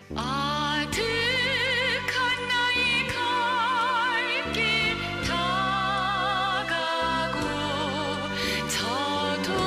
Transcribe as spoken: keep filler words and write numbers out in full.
아득한 나의 갈 길 다가고 저도